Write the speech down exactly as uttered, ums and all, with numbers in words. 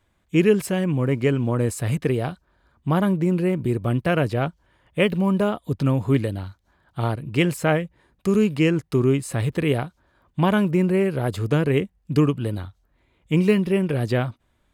ᱤᱨᱟᱹᱞᱥᱟᱭ ᱢᱚᱲᱮᱜᱮᱞ ᱢᱚᱲᱮ ᱥᱟᱹᱦᱤᱛ ᱨᱮᱭᱟᱜ ᱢᱟᱨᱟᱝ ᱫᱤᱱ ᱨᱮ ᱵᱤᱨᱵᱟᱱᱴᱟ ᱨᱟᱡᱟ ᱮᱰᱢᱚᱱᱰᱟᱜ ᱩᱛᱱᱟᱹᱣ ᱦᱩᱭ ᱞᱮᱱᱟ ᱟᱨ ᱜᱮᱞᱥᱟᱭ ᱛᱩᱨᱩᱭᱜᱮᱞ ᱛᱩᱨᱩᱭ ᱥᱟᱹᱦᱤᱛ ᱨᱮᱭᱟᱜ ᱢᱟᱨᱟᱝ ᱫᱤᱱ ᱨᱮ ᱨᱟᱡᱽᱦᱩᱫᱟᱹ ᱨᱮᱭ ᱫᱩᱲᱩᱵ ᱞᱮᱱᱟ ᱾ ᱤᱝᱞᱮᱱᱰ ᱨᱮᱱ ᱨᱟᱡᱟ